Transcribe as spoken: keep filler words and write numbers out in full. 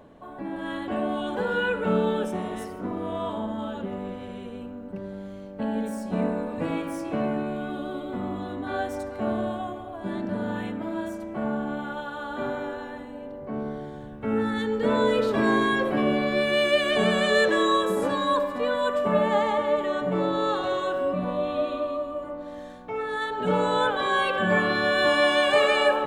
All I crave